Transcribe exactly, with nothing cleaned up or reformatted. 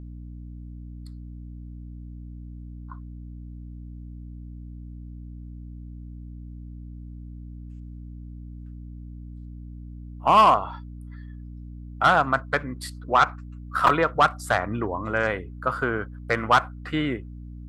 อ๋อเออมันเป็นวัดเขาเรียกวัดแสนหลวงเลยก็คือเป็นวัดที่